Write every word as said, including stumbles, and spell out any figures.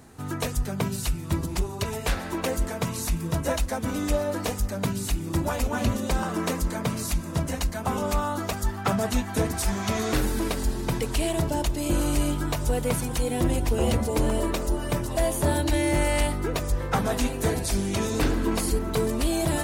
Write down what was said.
I'm addicted to you. Te quiero, papi, puedes sentir en mi cuerpo. Bésame, I'm addicted to you. Si tú miras